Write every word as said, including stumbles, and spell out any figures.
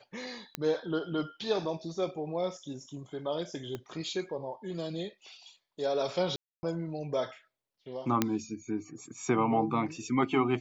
Mais le, le pire dans tout ça pour moi, ce qui, ce qui me fait marrer, c'est que j'ai triché pendant une année et à la fin, j'ai quand même eu mon bac. Tu vois? Non, mais c'est c'est- c'est- c'est vraiment dingue. Donc, Si c'est moi qui aurais